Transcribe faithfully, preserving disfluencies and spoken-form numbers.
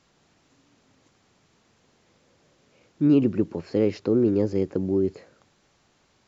не люблю повторять что у меня за это будет